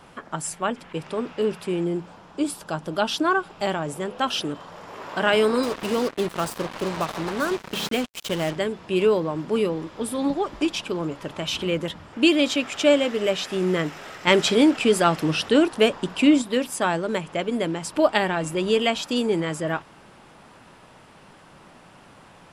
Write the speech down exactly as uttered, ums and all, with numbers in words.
Asfalt beton örtüyünün üst qatı qaşınaraq ərazidən daşınıb. Rayonun yol infrastrukturu baxımından işlək küçələrdən biri olan bu yolun uzunluğu üç kilometr təşkil edir. Bir neçə küçə ilə birləşdiyindən, həmçinin iki yüz altmış dörd və iki yüz dörd sayılı məktəbin də məhz bu ərazidə yerləşdiyini nəzərə